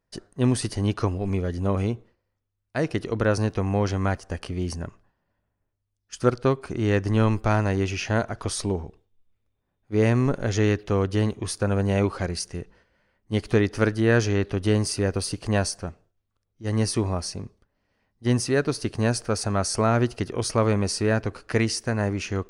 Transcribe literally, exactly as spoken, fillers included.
Nemusíte nikomu umývať nohy, aj keď obrazne to môže mať taký význam. Štvrtok je dňom Pána Ježiša ako sluhu. Viem, že je to deň ustanovenia Eucharistie. Niektorí tvrdia, že je to deň sviatosti kňazstva. Ja nesúhlasím. Deň sviatosti kňazstva sa má sláviť, keď oslavujeme sviatok Krista, najvyššieho